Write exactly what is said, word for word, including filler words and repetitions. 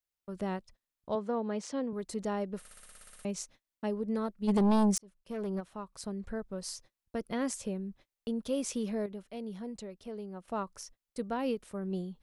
that, although my son were to die before my eyes, I would not be the means of killing a fox on purpose, but asked him, in case he heard of any hunter killing a fox, to buy it for me,